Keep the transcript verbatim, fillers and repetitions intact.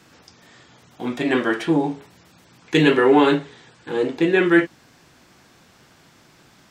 on pin number two, pin number one, and pin number